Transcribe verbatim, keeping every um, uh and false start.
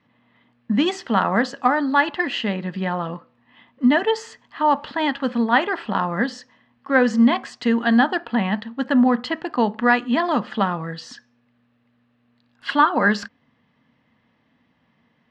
These flowers are a lighter shade of yellow. Notice how a plant with lighter flowers grows next to another plant with the more typical bright yellow flowers. Flowers